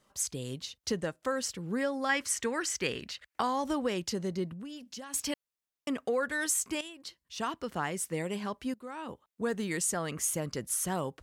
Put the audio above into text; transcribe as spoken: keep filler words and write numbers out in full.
stage to the first real-life store stage, all the way to the did we just hit an order stage? Shopify's there to help you grow. Whether you're selling scented soap